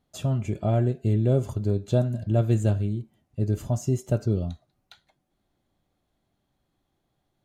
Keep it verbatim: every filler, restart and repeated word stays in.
du hall est l'œuvre de Gian Lavezzari et de Francis Tattegrain.